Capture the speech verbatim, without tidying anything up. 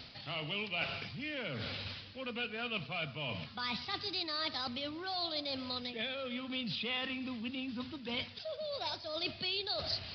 How will that? Here. What about the other five bob? By Saturday night, I'll be rolling in money. Oh, you mean sharing the winnings of the bet? Oh, that's only peanuts.